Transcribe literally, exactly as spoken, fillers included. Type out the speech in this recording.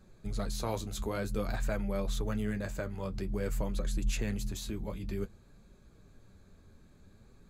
things like saws and squares don't F M well, so when you're in F M mode the waveforms actually change to suit what you're doing.